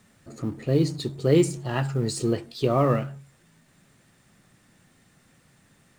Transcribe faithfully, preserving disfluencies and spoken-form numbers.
from place to place after his Lekyara.